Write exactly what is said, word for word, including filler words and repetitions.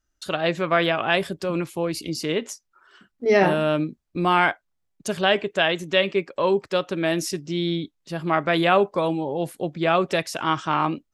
schrijven waar jouw eigen tone of voice in zit. Ja. Um, maar tegelijkertijd denk ik ook dat de mensen die zeg maar bij jou komen of op jouw teksten aangaan,